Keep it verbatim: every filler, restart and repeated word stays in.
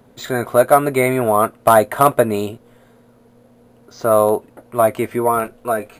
Just going to click on the game you want by company. So, like if you want, like,